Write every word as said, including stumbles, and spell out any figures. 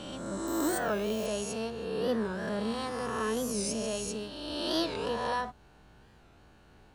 પડી જાય છે એ ઘરની અંદર પાણી ઘૂસી જાય છે.